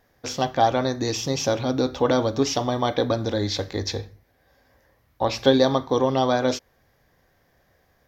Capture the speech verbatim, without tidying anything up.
વાયરસના કારણે દેશની સરહદો થોડા વધુ સમય માટે બંધ રહી શકે છે. ઓસ્ટ્રેલિયામાં કોરોના વાયરસ